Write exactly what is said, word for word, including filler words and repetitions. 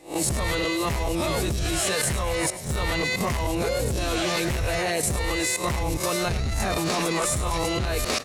coming along, you visibly set stones, thumbing a prong. I can tell you ain't never had someone this long, but like have them humming my song like